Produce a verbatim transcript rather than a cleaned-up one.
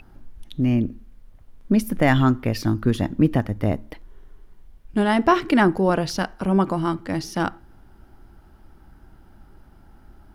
Niin mistä teidän hankkeessa on kyse? Mitä te teette? No näin pähkinänkuoressa Romako-hankkeessa